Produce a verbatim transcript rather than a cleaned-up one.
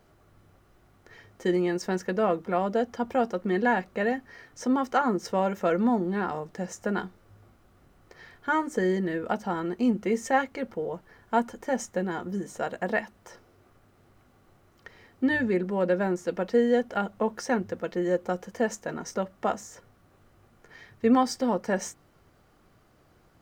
Tidningen Svenska Dagbladet har pratat med en läkare som haft ansvar för många av testerna. Han säger nu att han inte är säker på att testerna visar rätt. Nu vill både Vänsterpartiet och Centerpartiet att testerna stoppas. Vi måste ha test